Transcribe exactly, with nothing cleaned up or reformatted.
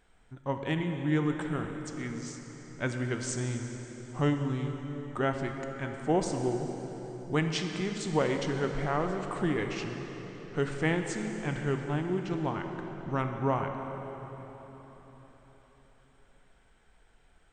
of any real occurrence is, as we have seen, homely, graphic, and forcible, when she gives way to her powers of creation, her fancy and her language alike run riot.